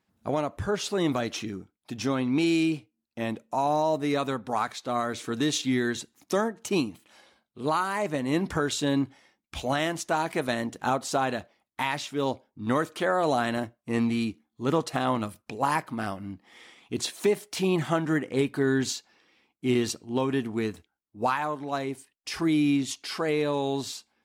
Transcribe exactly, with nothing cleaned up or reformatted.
I want to personally invite you to join me and all the other Brock Stars for this year's thirteenth live and in-person Plan Stock event outside of Asheville, North Carolina in the little town of Black Mountain. It's fifteen hundred acres, is loaded with wildlife, trees, trails,